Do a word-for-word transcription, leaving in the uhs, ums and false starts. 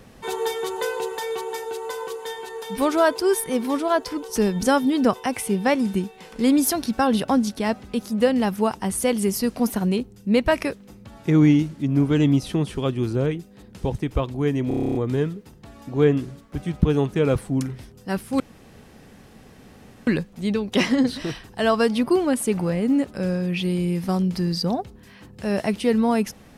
Bonjour à tous et bonjour à toutes, bienvenue dans Accès Validé, l'émission qui parle du handicap et qui donne la voix à celles et ceux concernés, mais pas que. Et oui, une nouvelle émission sur Radio Zai, portée par Gwen et moi-même. Gwen, peux-tu te présenter à la foule ? La foule Dis donc. Alors bah du coup, moi c'est Gwen, euh, j'ai vingt-deux ans, euh, actuellement ex-